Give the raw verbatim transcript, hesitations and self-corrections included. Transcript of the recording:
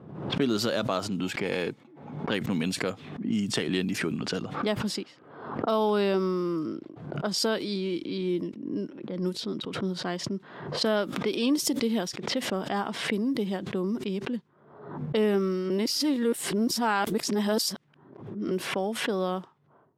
spillet så er bare sådan, du skal dræbe nogle mennesker i Italien i fjortenhundredetallet. Ja, præcis. Og, øhm, og så i, i ja, nutiden to tusind og seksten, så det eneste, det her skal til for, er at finde det her dumme æble. Øhm, næste løften har væksten havde en forfædre